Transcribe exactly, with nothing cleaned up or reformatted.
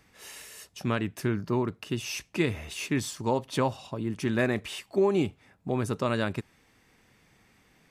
주말 이틀도 그렇게 쉽게 쉴 수가 없죠. 일주일 내내 피곤이 몸에서 떠나지 않게